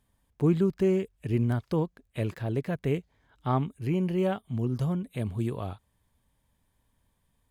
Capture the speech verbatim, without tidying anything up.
ᱯᱩᱭᱞᱩᱛᱮ, ᱨᱤᱱᱟᱜᱛᱚᱠ ᱮᱞᱠᱷᱟ ᱞᱮᱠᱟᱛᱮ ᱟᱢ ᱨᱤᱱ ᱨᱮᱭᱟᱜ ᱢᱩᱞᱫᱷᱚᱱ ᱮᱢ ᱦᱩᱭᱩᱜᱼᱟ ᱾